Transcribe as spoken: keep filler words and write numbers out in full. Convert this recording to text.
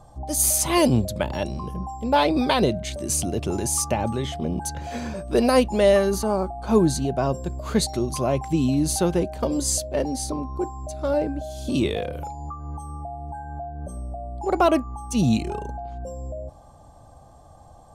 The Sandman, and I manage this little establishment. The nightmares are cozy about the crystals like these, so they come spend some good time here. What about a deal?